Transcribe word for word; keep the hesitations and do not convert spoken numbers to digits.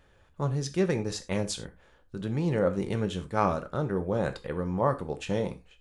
On his giving this answer, the demeanor of the image of God underwent a remarkable change.